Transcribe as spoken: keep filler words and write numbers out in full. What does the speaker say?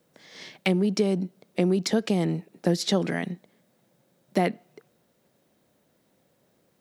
And we did, and we took in those children that